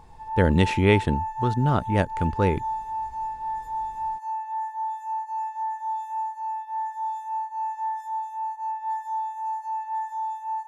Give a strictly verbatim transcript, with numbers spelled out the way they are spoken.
Their initiation was not yet complete.